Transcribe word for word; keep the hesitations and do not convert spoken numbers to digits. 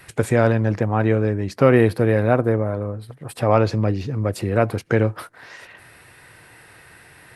especial en el temario de, de historia, historia del arte para los, los chavales en, en bachillerato, espero.